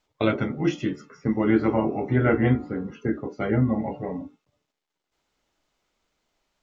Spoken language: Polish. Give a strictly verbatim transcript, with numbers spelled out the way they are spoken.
Ale ten uścisk symbolizował o wiele więcej niż tylko wzajemną ochronę